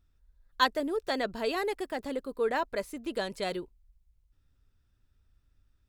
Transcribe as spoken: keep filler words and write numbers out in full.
అతను తన భయానక కథలకు కూడా ప్రసిద్ధి గాంచారు.